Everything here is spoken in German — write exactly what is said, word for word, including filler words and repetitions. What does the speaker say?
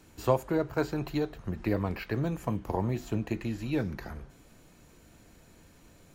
Software präsentiert, mit der man Stimmen von Promis synthetisieren kann.